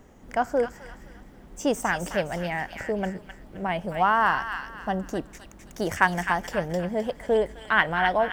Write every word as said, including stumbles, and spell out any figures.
ก็คือฉีดสามเข็มอันเนี้ยคือมันหมายถึงว่ามันกี่กี่ครั้งนะคะเข็มหนึ่งคือคืออ่านมาแล้วก็